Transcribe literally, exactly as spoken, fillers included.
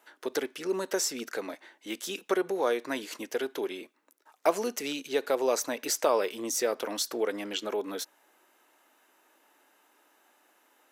потерпілими та свідками, які перебувають на їхній території. А в Литві, яка, власне, і стала ініціатором створення міжнародної